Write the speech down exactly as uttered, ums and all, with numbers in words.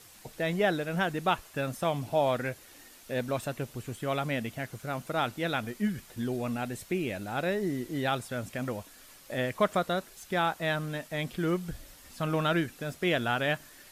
Och den gäller den här debatten som har eh, blossat upp på sociala medier, kanske framförallt gällande utlånade spelare i, i Allsvenskan då. Eh, kortfattat, ska en, en klubb som lånar ut en spelare